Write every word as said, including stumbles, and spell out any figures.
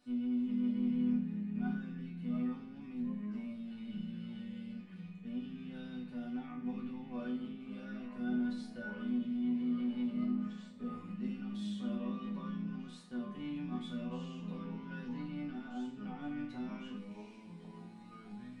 مالك يوم الدين إياك نعبد وإياك نستعين اهدنا الصراط المستقيم صراط الذين أنعمت عليهم